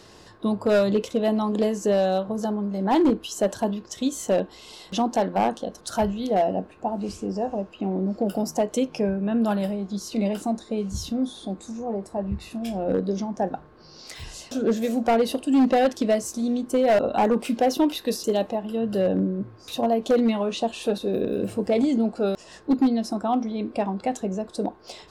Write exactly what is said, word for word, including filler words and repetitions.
Donc euh, l'écrivaine anglaise euh, Rosamund Lehmann et puis sa traductrice euh, Jean Talva qui a traduit la, la plupart de ses œuvres. Et puis on, donc on constatait que même dans les rééditions, les récentes rééditions, ce sont toujours les traductions euh, de Jean Talva. Je vais vous parler surtout d'une période qui va se limiter à l'occupation, puisque c'est la période sur laquelle mes recherches se focalisent, donc août mille neuf cent quarante, juillet quarante-quatre exactement.